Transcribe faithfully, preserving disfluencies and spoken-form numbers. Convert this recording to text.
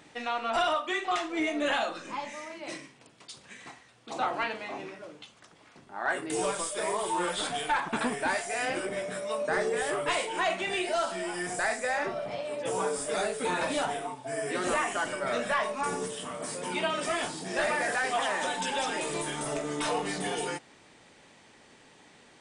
And on the oh, Big Mama be hitting it out. Hey, for real. We start running man in it. All right, nigga. Dice game. Dice game. Hey, hey, give me uh. Dice game. Dice game. Yeah. You don't know what I'm talking about. It's dice, mom. Get on the ground. Dice game. Dice game.